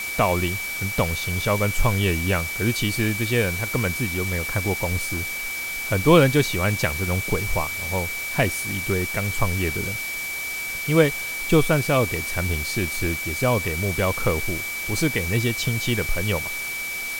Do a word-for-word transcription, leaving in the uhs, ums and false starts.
道理，很懂行销跟创业一样，可是其实这些人他根本自己就没有开过公司。很多人就喜欢讲这种鬼话，然后害死一堆刚创业的人。因为就算是要给产品试吃，也是要给目标客户，不是给那些亲戚的朋友嘛。